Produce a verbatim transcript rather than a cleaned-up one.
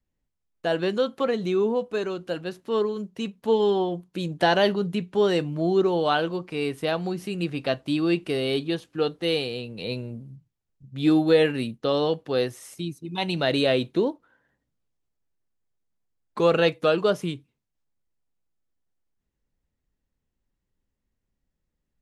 Tal vez no por el dibujo, pero tal vez por un tipo, pintar algún tipo de muro o algo que sea muy significativo y que de ello explote en, en viewer y todo, pues sí, sí me animaría. ¿Y tú? Correcto, algo así.